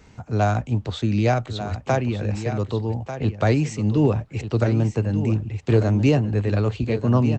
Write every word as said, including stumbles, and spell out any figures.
la imposibilidad presupuestaria de hacerlo todo el país, sin duda, es totalmente entendible, pero también desde la lógica económica